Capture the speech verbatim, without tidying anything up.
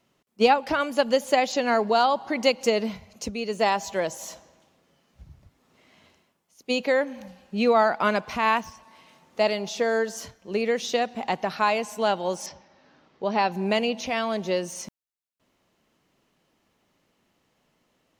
The outcomes of this session are well predicted to be disastrous. Speaker, you are on a path that ensures leadership at the highest levels will have many challenges